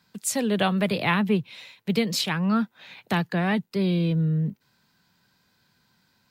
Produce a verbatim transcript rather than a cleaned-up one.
fortælle lidt om, hvad det er ved, ved den genre, der gør, at, øh,